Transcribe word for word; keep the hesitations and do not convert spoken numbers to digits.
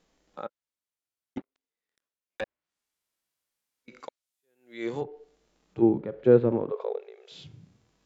We hope to capture some of the common names.